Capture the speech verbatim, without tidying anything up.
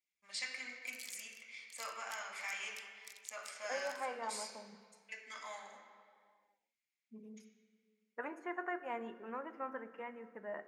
مشاكل ممكن تزيد، سواء بقى في عيالي، سواء في أي في حاجة نُص عامةً. بيتنا آه. إمم. طَب أنتِ شايفة طيب يعني من وجهة نظرِك يعني وكده